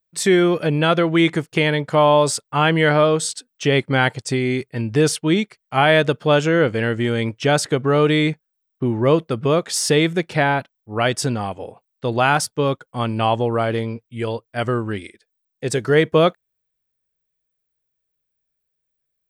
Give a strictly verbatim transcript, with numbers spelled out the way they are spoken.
to another week of Cannon Calls. I'm your host, Jake McAtee, and this week I had the pleasure of interviewing Jessica Brody, who wrote the book Save the Cat Writes a Novel, the last book on novel writing you'll ever read. It's a great book.